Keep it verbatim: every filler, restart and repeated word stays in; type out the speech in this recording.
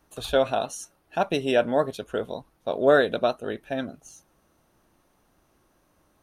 to show house, happy he had mortgage approval, but worried about the repayments.